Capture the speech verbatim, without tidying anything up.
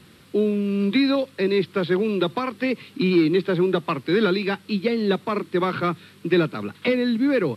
hundido en esta segunda parte y en esta segunda parte de la liga y ya en la parte baja de la tabla. En el vivero